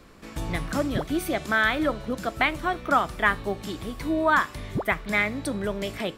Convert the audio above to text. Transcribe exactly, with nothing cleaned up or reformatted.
นำข้าวเหนียวที่เสียบไม้ลงคลุกกับแป้งทอดกรอบตราโกกิให้ทั่วจากนั้นจุ่มลงในไข่